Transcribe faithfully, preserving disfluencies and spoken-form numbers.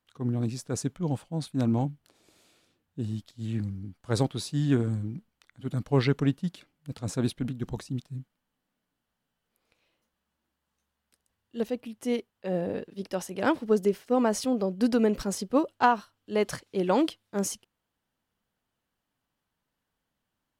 comme il en existe assez peu en France finalement, et qui euh, présente aussi euh, tout un projet politique d'être un service public de proximité. La faculté euh, Victor Ségalin propose des formations dans deux domaines principaux, arts, lettres et langues, ainsi